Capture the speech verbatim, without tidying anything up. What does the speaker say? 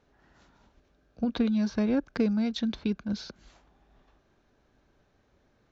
утренняя зарядка имейджен фитнес